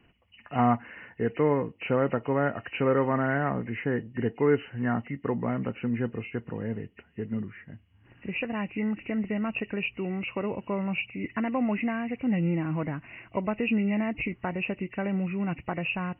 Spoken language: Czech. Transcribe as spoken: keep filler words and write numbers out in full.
A je to celé takové akcelerované a když je kdekoliv nějaký problém, tak se může prostě projevit jednoduše. Když se vrátím k těm dvěma cyklistům shodou okolností, anebo možná, že to není náhoda. Oba ty zmíněné případy se týkaly mužů nad padesát